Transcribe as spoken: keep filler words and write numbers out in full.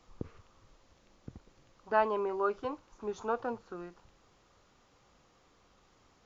даня милохин смешно танцует